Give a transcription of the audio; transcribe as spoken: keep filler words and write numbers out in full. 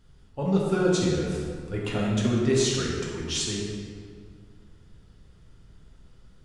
On the thirtieth, they came to a district which seemed